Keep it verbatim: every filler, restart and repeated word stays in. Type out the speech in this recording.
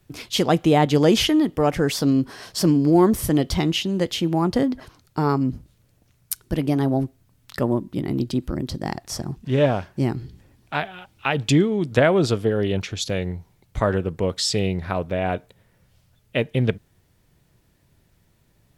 She liked the adulation. It brought her some some warmth and attention that she wanted. Um, but again, I won't go you know, any deeper into that. So yeah, yeah, I I do. That was a very interesting part of the book, seeing how that in the